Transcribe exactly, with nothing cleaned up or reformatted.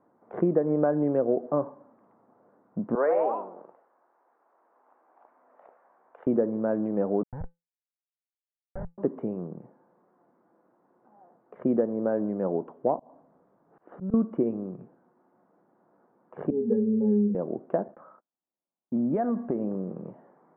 Cri d'animal numéro un. Brain. Cri d'animal numéro deux. Trumpeting. Cri d'animal numéro trois. Fluting. Cri d'animal numéro quatre. Yelping.